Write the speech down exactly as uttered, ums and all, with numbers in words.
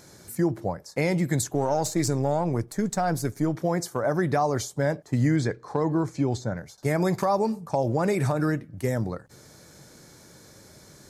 fuel points. And you can score all season long with two times the fuel points for every dollar spent to use at Kroger Fuel Centers. Gambling problem? Call one eight hundred gambler.